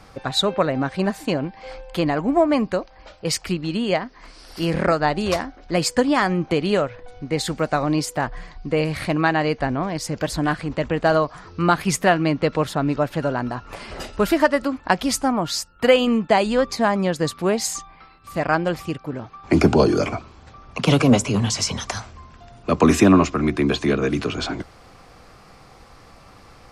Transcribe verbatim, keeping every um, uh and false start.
Le pasó por la imaginación que en algún momento escribiría y rodaría la historia anterior de su protagonista, de Germán Areta, ¿no? Ese personaje interpretado magistralmente por su amigo Alfredo Landa. Pues fíjate tú, aquí estamos, treinta y ocho años después, cerrando el círculo. ¿En qué puedo ayudarla? Quiero que investigue un asesinato. La policía no nos permite investigar delitos de sangre.